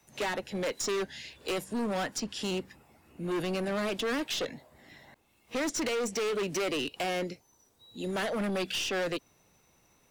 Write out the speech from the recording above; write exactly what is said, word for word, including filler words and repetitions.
got to commit to if we want to keep moving in the right direction. Here's today's daily ditty, and you might want to make sure that